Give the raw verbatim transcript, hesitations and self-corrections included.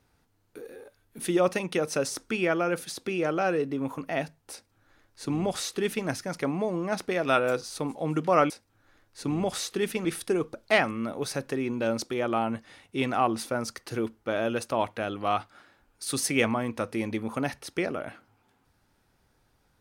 För jag tänker att så här, spelare för spelare i division ett så måste det finnas ganska många spelare som om du bara så måste det finnas lyfter upp en och sätter in den spelaren i en allsvensk trupp eller startelva, så ser man ju inte att det är en division ett-spelare.